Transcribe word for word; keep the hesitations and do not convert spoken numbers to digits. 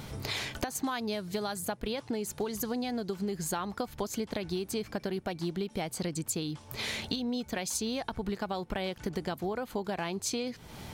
Тасмания ввела запрет на использование надувных замков после трагедии, в которой погибли пятеро детей. И МИД России опубликовал проекты договоров о гарантии